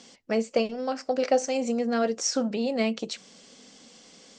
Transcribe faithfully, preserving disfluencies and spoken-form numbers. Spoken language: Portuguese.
Mas tem umas complicaçõezinhas na hora de subir, né, que tipo